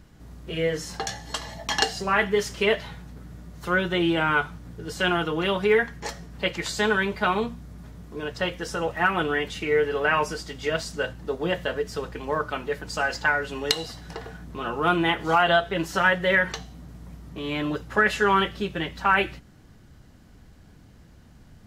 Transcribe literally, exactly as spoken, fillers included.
is slide this kit through the, uh, the center of the wheel here. Take your centering cone. I'm going to take this little Allen wrench here that allows us to adjust the, the width of it so it can work on different size tires and wheels. I'm going to run that right up inside there, and with pressure on it, keeping it tight,